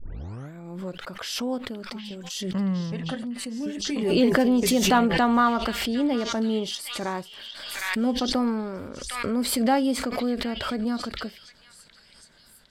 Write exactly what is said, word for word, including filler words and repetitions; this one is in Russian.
Вот как шоты, вот такие вот жидкие. Или карнитин, там, там мало кофеина, я поменьше стараюсь. Но потом, ну, всегда есть какой-то отходняк от кофеина.